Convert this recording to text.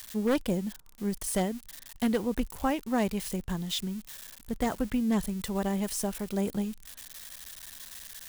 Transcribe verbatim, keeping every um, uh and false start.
Wicked, Ruth said, and it will be quite right if they punish me, but that would be nothing to what I have suffered lately.